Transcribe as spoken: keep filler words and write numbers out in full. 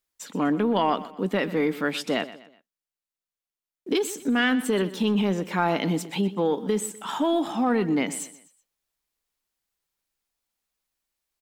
to learn to walk with that very first step. This mindset of King Hezekiah and his people, this wholeheartedness,